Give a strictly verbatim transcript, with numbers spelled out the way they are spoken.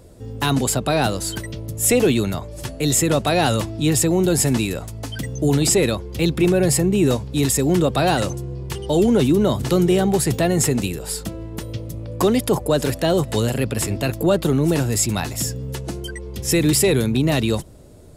Ambos apagados. cero y uno, el cero apagado y el segundo encendido. uno y cero, el primero encendido y el segundo apagado. O uno y uno, donde ambos están encendidos. Con estos cuatro estados podés representar cuatro números decimales. cero y cero en binario,